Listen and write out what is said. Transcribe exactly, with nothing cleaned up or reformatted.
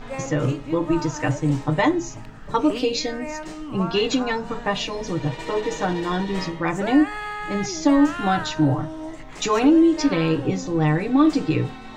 So we'll be discussing events, publications, engaging young professionals with a focus on non-dues revenue, and so much more. Joining me today is Larry Montague,